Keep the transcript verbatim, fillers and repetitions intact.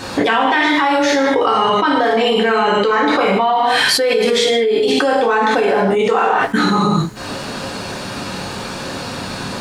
然后但是它又是呃换的那个短腿猫，所以就是一个短腿的女短。